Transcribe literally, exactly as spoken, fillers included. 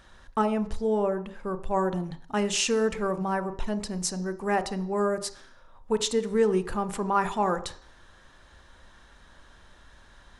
I implored her pardon. I assured her of my repentance and regret in words which did really come from my heart.